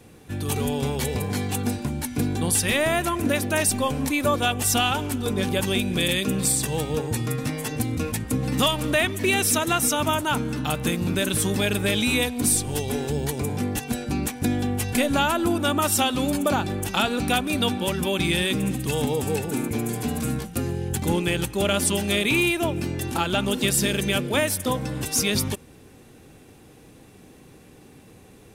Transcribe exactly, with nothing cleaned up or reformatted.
No sé dónde está escondido danzando en el llano inmenso, donde empieza la sabana a tender su verde lienzo, que la luna más alumbra al camino polvoriento. Con el corazón herido al anochecer me acuesto, si estoy